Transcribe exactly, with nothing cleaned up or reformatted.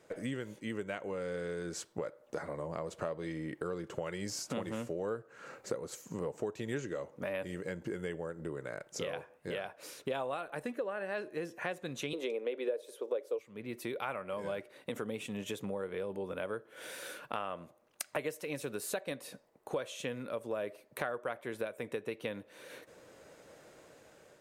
even even that was what I don't know. I was probably early twenties, twenty-four. Mm-hmm. So that was well, fourteen years ago, man. Even, and, and they weren't doing that. So, yeah, yeah, yeah, yeah. A lot. I think a lot has has been changing, and maybe that's just with like social media too. I don't know. Yeah. Like information is just more available than ever. Um, I guess to answer the second question of like chiropractors that think that they can